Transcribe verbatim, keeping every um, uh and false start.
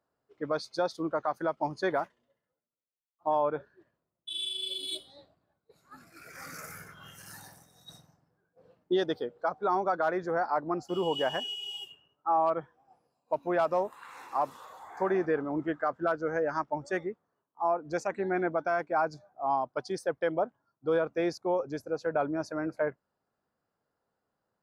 कि बस जस्ट उनका काफिला पहुंचेगा और ये देखिए काफिलाओं का गाड़ी जो है आगमन शुरू हो गया है। और पप्पू यादव अब थोड़ी देर में उनकी काफिला जो है यहाँ पहुँचेगी। और जैसा कि मैंने बताया कि आज पच्चीस सितंबर दो हज़ार तेईस को जिस तरह से डालमिया सीमेंट फैक्ट्री